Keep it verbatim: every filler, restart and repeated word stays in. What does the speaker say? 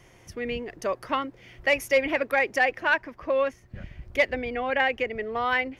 swimming dot com. Thanks, Stephen. Have a great day. Clark, of course. Yeah. Get them in order, get them in line.